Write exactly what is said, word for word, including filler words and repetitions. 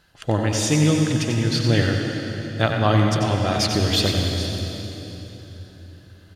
Form a single continuous layer that lines all vascular segments.